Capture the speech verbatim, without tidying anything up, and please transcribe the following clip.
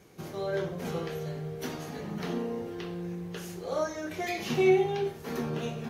So you can keep me